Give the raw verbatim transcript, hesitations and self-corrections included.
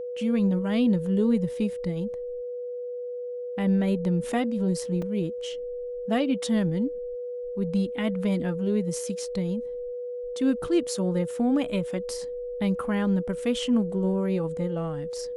during the reign of Louis the fifteenth and made them fabulously rich, they determined, with the advent of Louis the sixteenth, to eclipse all their former efforts and crown the professional glory of their lives.